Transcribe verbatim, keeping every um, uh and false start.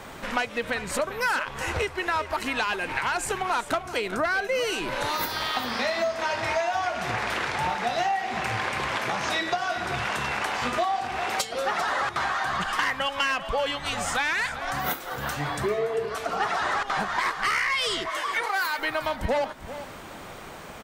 Mike Defensor nga, ipinapakilala na sa mga campaign rally. Ang mayor natin ngayon, magaling, masibag, subok. Ano nga po yung isa? Ay! Grabe naman po!